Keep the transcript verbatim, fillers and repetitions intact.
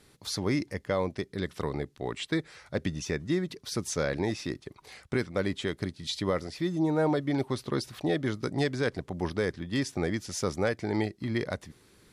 в свои аккаунты электронной почты, а пятьдесят девять в социальные сети. При этом наличие критически важных сведений на мобильных устройствах не, обижда... не обязательно побуждает людей становиться сознательными или ответственными.